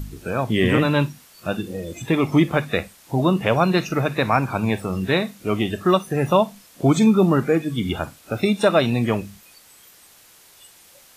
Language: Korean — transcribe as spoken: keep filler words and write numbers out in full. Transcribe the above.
있어요. 예. 기존에는 아주, 예, 주택을 구입할 때 혹은 대환대출을 할 때만 가능했었는데 여기 이제 플러스해서 보증금을 빼주기 위한, 그러니까 세입자가 있는 경우